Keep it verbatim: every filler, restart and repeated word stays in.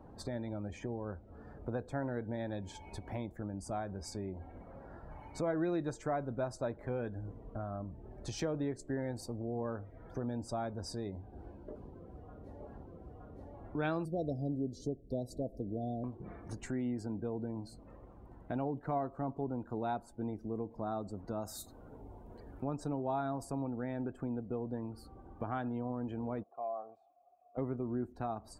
standing on the shore, but that Turner had managed to paint from inside the sea. So I really just tried the best I could um, to show the experience of war from inside the sea. Rounds by the hundred shook dust off the ground, the trees and buildings. An old car crumpled and collapsed beneath little clouds of dust. Once in a while, someone ran between the buildings, behind the orange and white cars, over the rooftops,